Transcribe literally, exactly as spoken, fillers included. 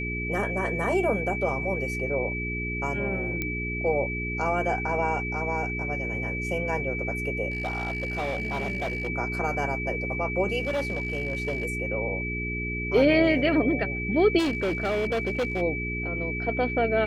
ななナイロンだとは思うんですけど、あの、うん、こう泡だ泡泡泡じゃないな洗顔料とかつけてバーッと顔洗ったりとか、うん、体洗ったりとか、まあ、ボディブラシも兼用してるんですけど、えー、でもなんかボディと顔だと結構あの硬さが